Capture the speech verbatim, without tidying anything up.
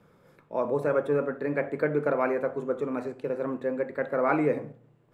और बहुत सारे बच्चों ने अपने ट्रेन का टिकट भी करवा लिया था। कुछ बच्चों ने मैसेज किया था सर हम ट्रेन का टिकट करवा लिए हैं,